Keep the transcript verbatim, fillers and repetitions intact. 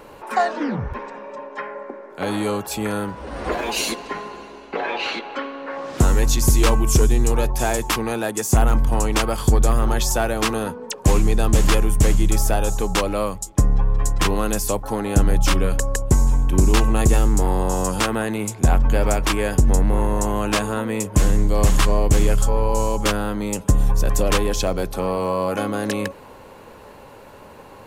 ای او تی ام همه چی سیاه بود شدی نور ته تونل. اگه سرم پایینه به خدا همش سر اونه. قول میدم به یه روز بگیری سرتو بالا، رو من حساب کنی همه جوره. دروغ نگم ماه منی، لقه بقیه مامال همین. انگار خوابه یه خواب عمیق، ستاره یه شب تار منی.